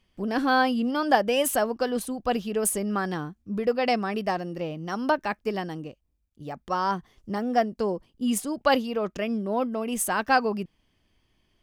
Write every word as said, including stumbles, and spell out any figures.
ಪುನಃ ಇನ್ನೊಂದ್ ಅದೇ ಸವಕಲು ಸೂಪರ್-ಹೀರೋ ಸಿನ್ಮಾನ ಬಿಡುಗಡೆ ಮಾಡಿದಾರೇಂದ್ರೆ ನಂಬಕ್ಕಾಗ್ತಿಲ್ಲ ನಂಗೆ. ಯಪ್ಪಾ ನಂಗಂತೂ ಈ ಸೂಪರ್-ಹೀರೋ ಟ್ರೆಂಡ್ ನೋಡ್ನೋಡಿ ಸಾಕಾಗೋಗಿದೆ.